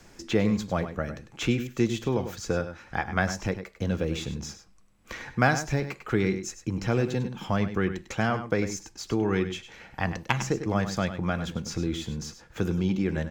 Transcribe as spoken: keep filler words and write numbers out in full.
James Whitebread, Chief Digital Officer at Mastech Innovations. Mastech creates intelligent, hybrid, cloud-based storage and asset lifecycle management solutions for the media and